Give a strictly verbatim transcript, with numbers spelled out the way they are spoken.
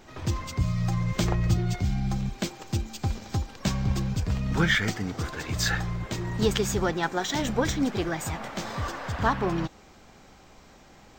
Больше это не повторится. Если сегодня оплошаешь, больше не пригласят. Папа у меня...